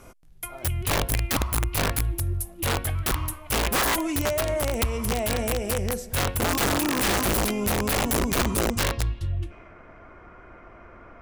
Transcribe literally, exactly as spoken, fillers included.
Oh yeah, yes. Ooh.